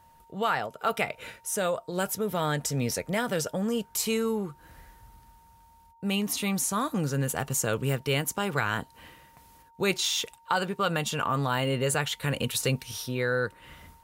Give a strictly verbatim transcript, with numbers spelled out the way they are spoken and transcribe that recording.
Wild. Okay, so let's move on to music. Now there's only two mainstream songs in this episode. We have Dance by Rat, which other people have mentioned online. It is actually kind of interesting to hear